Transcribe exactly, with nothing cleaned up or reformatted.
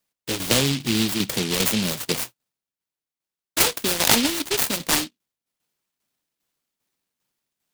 is very easy to resonate with. I feel that I really did say that.